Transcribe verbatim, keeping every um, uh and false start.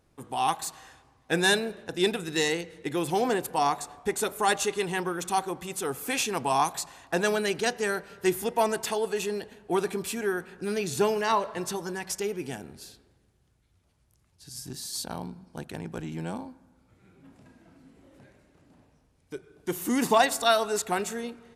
box. And then, at the end of the day, it goes home in its box, picks up fried chicken, hamburgers, taco, pizza, or fish in a box, and then when they get there, they flip on the television or the computer, and then they zone out until the next day begins. Does this sound like anybody you know? The, the food lifestyle of this country